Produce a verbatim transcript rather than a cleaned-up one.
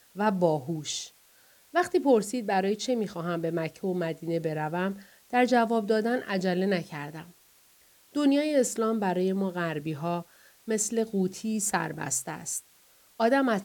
و باهوش. وقتی پرسید برای چه میخواهم به مکه و مدینه بروم، در جواب دادن عجله نکردم. دنیای اسلام برای ما غربی ها مثل قوطی سربسته است. آدم از